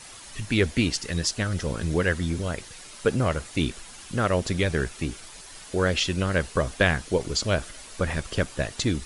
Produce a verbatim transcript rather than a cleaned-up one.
'Twould be a beast and a scoundrel and whatever you like, but not a thief, not altogether a thief, or I should not have brought back what was left, but have kept that too.